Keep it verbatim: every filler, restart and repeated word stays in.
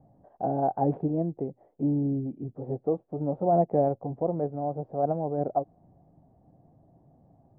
a- al cliente y, y pues estos pues no se van a quedar conformes, ¿no? O sea, se van a mover a